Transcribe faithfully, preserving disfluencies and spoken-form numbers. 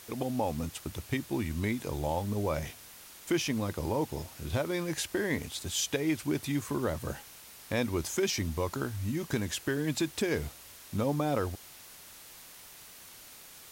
moments with the people you meet along the way. Fishing like a local is having an experience that stays with you forever. And with Fishing Booker, you can experience it too, no matter